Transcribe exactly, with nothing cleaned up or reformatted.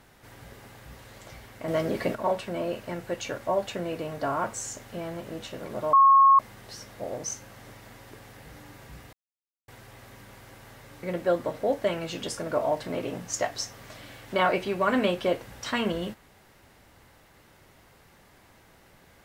And then you can alternate and put your alternating dots in each of the little holes. You're going to build the whole thing as you're just going to go alternating steps. Now if you want to make it tiny,